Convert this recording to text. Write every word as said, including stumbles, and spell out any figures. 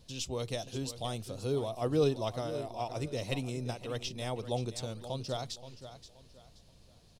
to just work out who's playing for who. I, I really like. I, I think they're heading in that direction now with longer term contracts.